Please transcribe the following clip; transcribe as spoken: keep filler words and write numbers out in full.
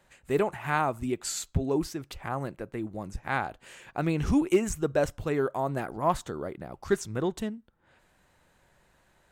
They don't have the explosive talent that they once had. I mean, who is the best player on that roster right now? Chris Middleton?